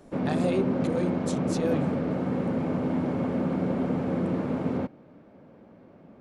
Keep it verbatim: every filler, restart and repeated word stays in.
I'm going to tell you.